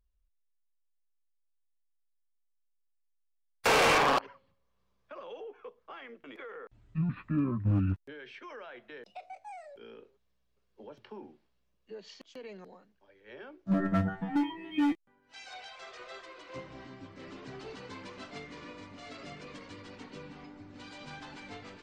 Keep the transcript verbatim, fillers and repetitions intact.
Hello, I'm here. You scared me. Yeah, sure I did. uh, what's poo? You're sitting on one. I am?